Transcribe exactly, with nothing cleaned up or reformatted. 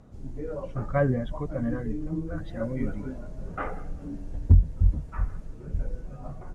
Sukalde askotan erabiltzen da xaboi hori.